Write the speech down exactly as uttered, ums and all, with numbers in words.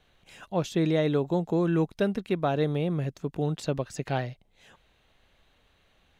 ऑस्ट्रेलियाई लोगों को लोकतंत्र के बारे में महत्वपूर्ण सबक सिखाए।